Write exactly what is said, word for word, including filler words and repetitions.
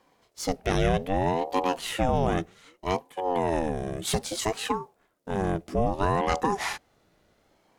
cette période d'élection est une satisfaction pour la gauche.